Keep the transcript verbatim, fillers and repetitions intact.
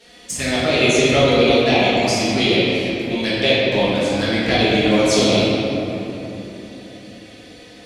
Sistema paesi proprio per andare a costituire un backbone fondamentale di innovazione